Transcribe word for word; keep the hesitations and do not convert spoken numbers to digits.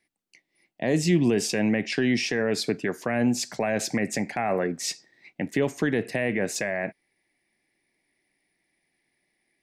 As you listen, make sure you share us with your friends, classmates, and colleagues, and feel free to tag us at